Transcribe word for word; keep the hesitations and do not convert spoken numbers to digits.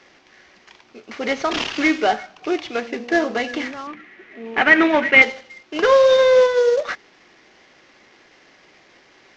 Faut descendre plus bas. Oh, tu m'as fait peur, Baïka. Ah bah non, en fait. Non.